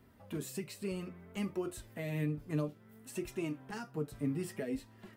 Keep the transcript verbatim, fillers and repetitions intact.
to sixteen inputs and, you know, sixteen outputs in this case,